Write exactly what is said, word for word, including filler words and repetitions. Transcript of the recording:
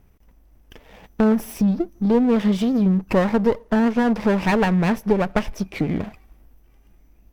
Ainsi, l'énergie d'une corde engendrera la masse de la particule.